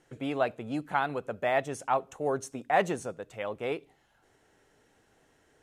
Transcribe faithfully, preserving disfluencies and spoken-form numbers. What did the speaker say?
to be like the Yukon with the badges out towards the edges of the tailgate.